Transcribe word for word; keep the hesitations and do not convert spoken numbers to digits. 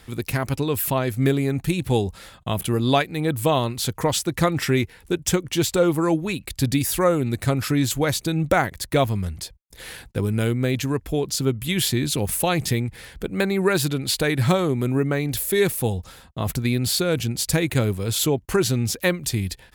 the capital of five million people, after a lightning advance across the country that took just over a week to dethrone the country's Western-backed government. There were no major reports of abuses or fighting, but many residents stayed home and remained fearful after the insurgents' takeover saw prisons emptied